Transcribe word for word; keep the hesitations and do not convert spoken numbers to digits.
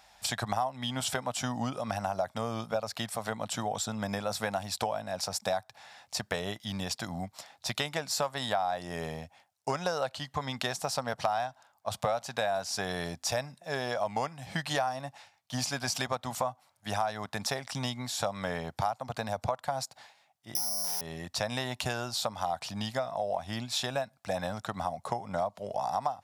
F C København minus femogtyve ud, om han har lagt noget ud, hvad der skete for femogtyve år siden, men ellers vender historien altså stærkt tilbage i næste uge. Til gengæld så vil jeg øh, undlade at kigge på mine gæster, som jeg plejer, og spørge til deres øh, tand- øh, og mundhygiejne. Gisle, det slipper du for. Vi har jo Dentalklinikken som øh, partner på den her podcast. En øh, tandlægekæde, som har klinikker over hele Sjælland, blandt andet København K, Nørrebro og Amager.